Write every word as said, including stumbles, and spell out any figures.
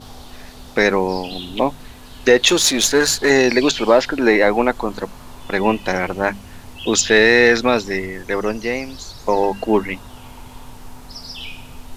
pero no. De hecho, si usted eh, le gusta el básquet, le hago una contrapregunta, ¿verdad? ¿Usted es más de LeBron James o Curry?